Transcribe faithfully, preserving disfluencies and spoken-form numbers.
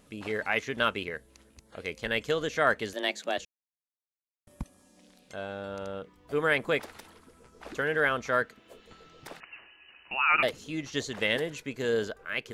be here. I should not be here. Okay, can I kill the shark is the next question. Uh, Boomerang, quick. Turn it around, shark. A huge disadvantage because I can